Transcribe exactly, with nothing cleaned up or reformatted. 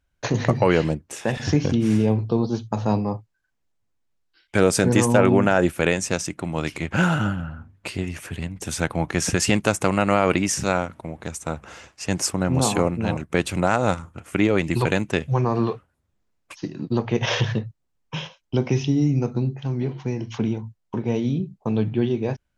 obviamente. Sí, sí, autobuses pasando. Pero Pero ¿sentiste alguna diferencia así como de que, ¡ah! Qué diferente? O sea, como que se siente hasta una nueva brisa, como que hasta sientes una no, emoción en el no. pecho, nada, frío, Lo, indiferente. bueno, lo, sí, lo que, lo que sí noté un cambio fue el frío, porque ahí, cuando yo llegué,